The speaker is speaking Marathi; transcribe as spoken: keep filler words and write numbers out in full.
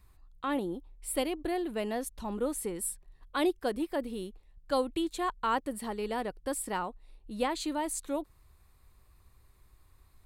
आणि सेरेब्रल वेनस थ्रॉम्बोसिस आणि कधीकधी कवटीच्या आत झालेला रक्तस्त्राव याशिवाय स्ट्रोक